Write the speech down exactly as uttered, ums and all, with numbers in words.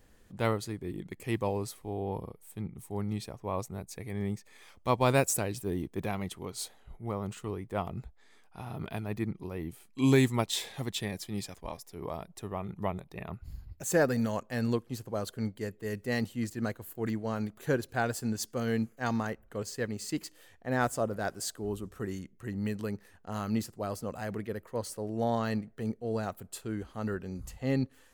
They're obviously the, the key bowlers for, for for New South Wales in that second innings. But by that stage, the, the damage was well and truly done, um, and they didn't leave leave much of a chance for New South Wales to uh, to run run it down. Sadly not. And look, New South Wales couldn't get there. Dan Hughes did make a forty-one. Curtis Patterson, the spoon, our mate, got a seventy-six. And outside of that, the scores were pretty pretty middling. Um, New South Wales not able to get across the line, being all out for two hundred ten.